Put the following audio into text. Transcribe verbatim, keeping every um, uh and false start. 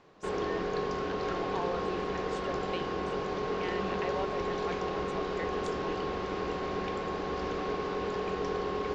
all of these extra things. And I love that you're talking about self-care at this point.